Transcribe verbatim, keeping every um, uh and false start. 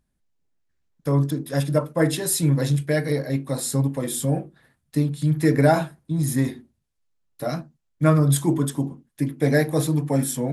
Então, tu- acho que dá para partir assim. A gente pega a equação do Poisson, tem que integrar em Z, tá? Não, não, desculpa, desculpa. Tem que pegar a equação do Poisson